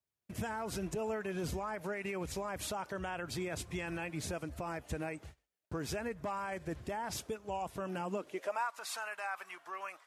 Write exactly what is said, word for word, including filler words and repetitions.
thousand Dillard. It is live radio. It's live Soccer Matters, E S P N ninety-seven point five tonight. Presented by the Daspit Law Firm. Now, look, you come out to Senate Avenue Brewing.